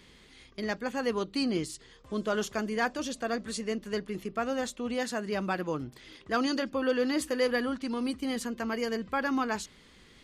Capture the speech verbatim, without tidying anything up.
En la plaza de Botines, junto a los candidatos, estará el presidente del Principado de Asturias, Adrián Barbón. La Unión del Pueblo Leonés celebra el último mitin en Santa María del Páramo a las